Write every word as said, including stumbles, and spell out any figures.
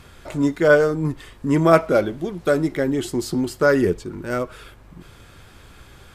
не, не мотали. Будут они, конечно, самостоятельные.